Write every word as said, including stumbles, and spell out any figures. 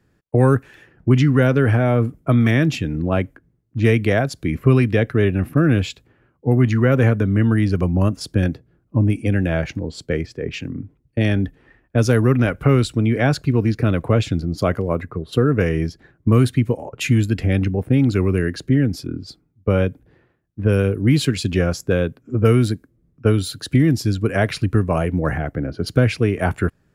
Or would you rather have a mansion like Jay Gatsby, fully decorated and furnished? Or would you rather have the memories of a month spent on the International Space Station? And as I wrote in that post, when you ask people these kind of questions in psychological surveys, most people choose the tangible things over their experiences. But the research suggests that those those experiences would actually provide more happiness, especially after